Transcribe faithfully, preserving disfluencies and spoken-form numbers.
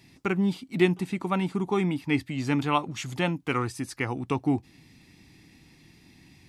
Prvních identifikovaných rukojmích nejspíš zemřela už v den teroristického útoku.